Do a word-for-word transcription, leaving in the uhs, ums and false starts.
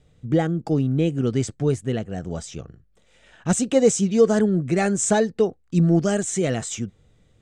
blanco y negro después de la graduación. Así que decidió dar un gran salto y mudarse a la ciudad.